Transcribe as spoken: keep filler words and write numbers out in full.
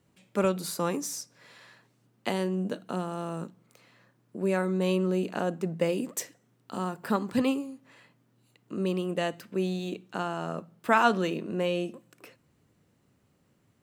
Produções, and uh, we are mainly a debate uh, company, meaning that we uh, proudly make